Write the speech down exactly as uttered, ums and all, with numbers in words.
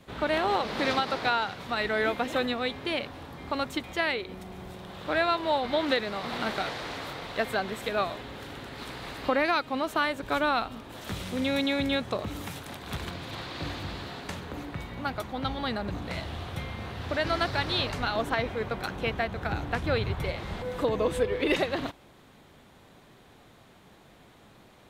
これを車とかまあいろいろ場所に置いて、このちっちゃいこれはもうモンベルのなんかやつなんですけど、これがこのサイズからうにゅうにゅうにゅとなんかこんなものになるので、これの中にまあお財布とか携帯とかだけを入れて行動するみたいな。